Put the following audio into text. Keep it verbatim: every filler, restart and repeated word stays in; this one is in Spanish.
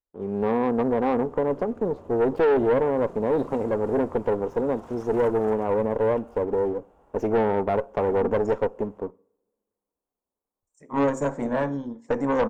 Y no, no han ganado nunca una Champions, pues de hecho llegaron a la final y la perdieron contra el Barcelona, entonces sería como una buena revancha, creo yo. Así como para, para recordar viejos tiempos. Sí, como esa final fue tipo dos